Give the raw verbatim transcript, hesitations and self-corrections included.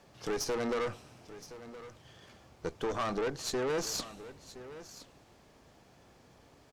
three cylinder, three cylinder, the two hundred series.